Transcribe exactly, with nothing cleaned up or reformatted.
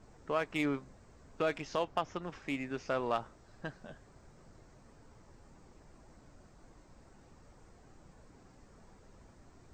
Tô aqui, tô aqui só passando o feed do celular.